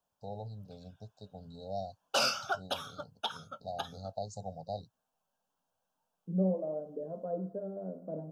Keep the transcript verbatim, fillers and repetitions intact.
todos los ingredientes que conlleva eh, la bandeja paisa como tal. No, la bandeja paisa para